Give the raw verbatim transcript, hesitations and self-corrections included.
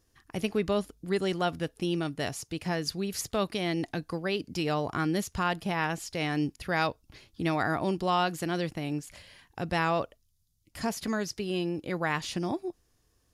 I think we both really love the theme of this because we've spoken a great deal on this podcast and throughout, you know, our own blogs and other things about customers being irrational